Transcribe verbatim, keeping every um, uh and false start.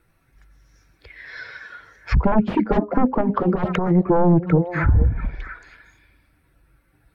включи как куколка готовит на ютуб.